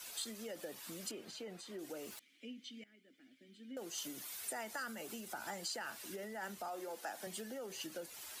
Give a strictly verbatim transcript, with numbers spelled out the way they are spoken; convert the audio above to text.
事业的体检限制为 A G I 的百分之六十，在大美丽法案下仍然保有百分之六十的